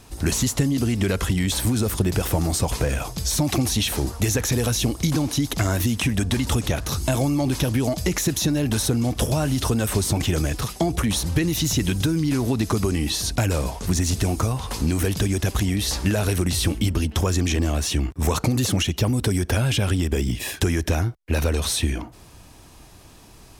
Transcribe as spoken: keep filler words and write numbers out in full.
Le système hybride de la Prius vous offre des performances hors pair. cent trente-six chevaux, des accélérations identiques à un véhicule de deux virgule quatre litres, un rendement de carburant exceptionnel de seulement trois virgule neuf litres au cent kilomètres. En plus, bénéficiez de deux mille euros d'éco-bonus. Alors, vous hésitez encore? Nouvelle Toyota Prius, la révolution hybride troisième génération. Voir conditions chez Carmo Toyota à Jarry et Baïf. Toyota, la valeur sûre.